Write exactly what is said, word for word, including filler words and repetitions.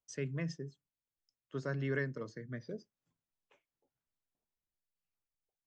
Seis meses. ¿Tú estás libre dentro de los seis meses?